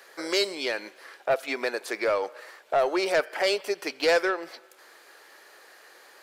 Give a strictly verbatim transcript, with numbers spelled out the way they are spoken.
Minion a few minutes ago. Uh, we have painted together